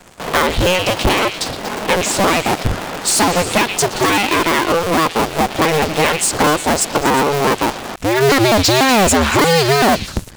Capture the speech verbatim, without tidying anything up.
are handicapped and sighted. So we get to play at our own level. We're playing against golfers of our own level. There are many Jerry's in Hollywood.